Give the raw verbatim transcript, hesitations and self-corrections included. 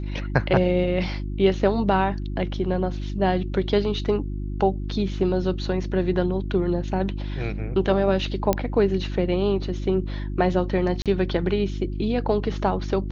É, ia ser um bar aqui na nossa cidade, porque a gente tem pouquíssimas opções para vida noturna, sabe? Uhum. Então eu acho que qualquer coisa diferente, assim, mais alternativa que abrisse, ia conquistar o seu